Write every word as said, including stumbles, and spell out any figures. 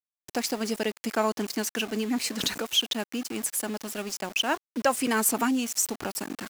ktoś, kto będzie weryfikował ten wniosek, żeby nie miał się do czego przyczepić, więc chcemy to zrobić dobrze. Dofinansowanie jest w stu procentach.